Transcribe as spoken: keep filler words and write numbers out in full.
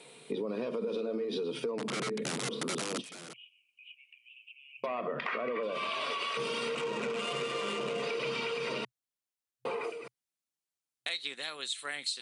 He's won a half a dozen Emmys as a film critic and most of his own shows. Barber, right over there. Thank you. That was Frank Sinatra.